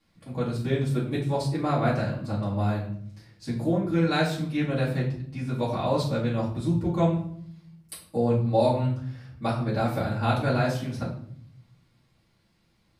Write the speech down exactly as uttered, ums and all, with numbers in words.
um Gottes Willen, es wird mittwochs immer weiter in unseren normalen Synchrongrill-Livestream geben, und der fällt diese Woche aus, weil wir noch Besuch bekommen. Und morgen machen wir dafür einen Hardware-Livestream.